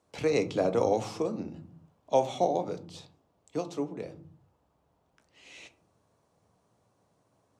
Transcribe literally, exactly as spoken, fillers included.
präglade av sjön, av havet. Jag tror det.